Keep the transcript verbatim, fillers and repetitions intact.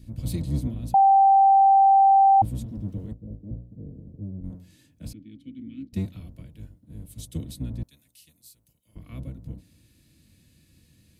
præcis lige så meget. Hvorfor skulle du dog ikke være det? Altså, jeg tror, det er meget det arbejde, forståelsen af det, den erkendelse og arbejde på.